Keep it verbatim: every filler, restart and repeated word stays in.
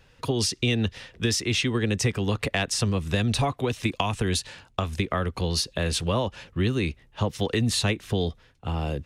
In this issue, we're going to take a look at some of them, talk with the authors of the articles as well. Really helpful, insightful uh,